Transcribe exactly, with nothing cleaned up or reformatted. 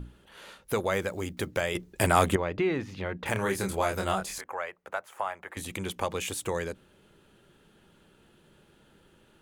the way that we debate and argue ideas, you know, ten reasons why the Nazis are great, but that's fine because you can just publish a story that